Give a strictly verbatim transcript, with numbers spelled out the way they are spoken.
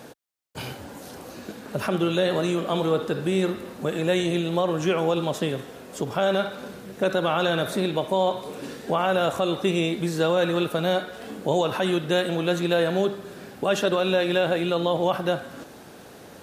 الحمد لله ولي الأمر والتدبير وإليه المرجع والمصير. سبحانه كتب على نفسه البقاء وعلى خلقه بالزوال والفناء، وهو الحي الدائم الذي لا يموت، وأشهد أن لا إله إلا الله وحده